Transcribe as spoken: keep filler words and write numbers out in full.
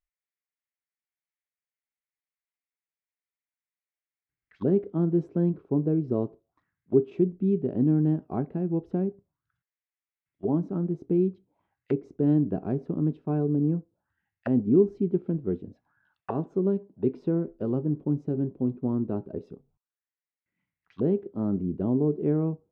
Click on this link from the result, which should be the Internet Archive website. Once on this page, expand the I S O image file menu, and you'll see different versions. I'll select Big Sur eleven point seven point one dot I S O. Click on the download arrow